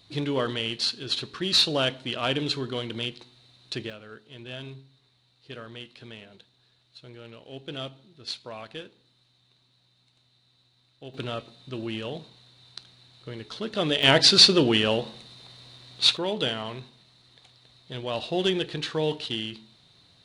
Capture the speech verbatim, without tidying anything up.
we can do our mates is to pre-select the items we're going to mate together and then hit our mate command. So I'm going to open up the sprocket, open up the wheel, I'm going to click on the axis of the wheel, scroll down, and while holding the control key,